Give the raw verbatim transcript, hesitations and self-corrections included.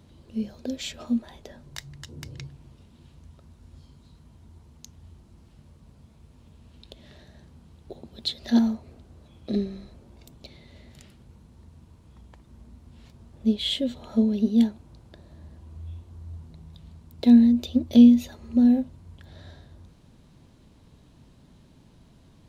旅游的时候买的。我不知道，嗯，你是否和我一样？当然听 A S M R